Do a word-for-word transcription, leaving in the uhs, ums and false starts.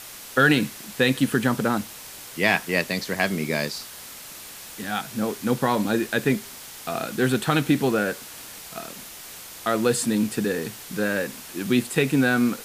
Ernie, thank you for jumping on. Yeah, yeah. Thanks for having me, guys. Yeah, no, no problem. I, I think uh, there's a ton of people that uh, are listening today that we've taken them